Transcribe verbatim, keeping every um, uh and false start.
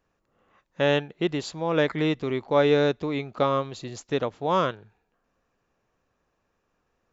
and it is more likely to require two incomes instead of one.